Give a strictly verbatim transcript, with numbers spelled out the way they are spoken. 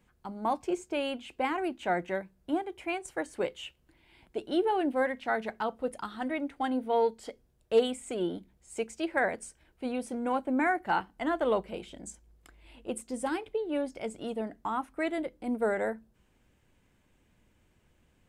a multi-stage battery charger, and a transfer switch. The Evo inverter charger outputs one hundred twenty volt A C, sixty hertz, for use in North America and other locations. It's designed to be used as either an off-grid inverter